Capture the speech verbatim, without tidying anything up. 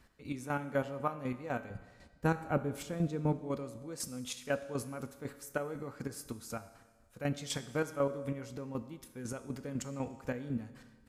i zaangażowanej wiary, tak aby wszędzie mogło rozbłysnąć światło zmartwychwstałego Chrystusa. Franciszek wezwał również do modlitwy za udręczoną Ukrainę,